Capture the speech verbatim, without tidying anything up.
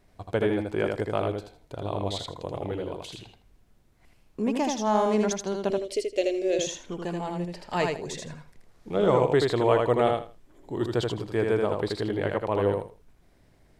perinnettä jatketaan nyt täällä omassa kotona omille lapsille. Mikä sinua on innostanut sitten myös lukemaan nyt aikuisena? No joo, opiskeluaikoina, kun yhteiskuntatieteitä opiskelin, niin aika paljon